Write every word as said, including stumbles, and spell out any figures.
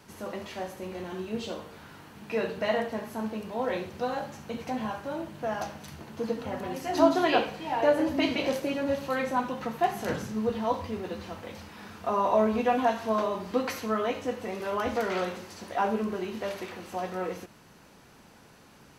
so interesting and unusual. Good, better than something boring, but it can happen that the department is totally not, yeah, doesn't fit because they don't have, for example, professors who would help you with the topic. Uh, or you don't have uh, books related in the library related to it. I wouldn't believe that because library is